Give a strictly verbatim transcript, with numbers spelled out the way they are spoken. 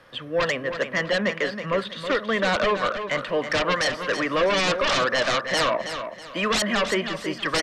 warning that the pandemic is most certainly not over and told governments that we lower our guard at our peril. The U N Health Agency's director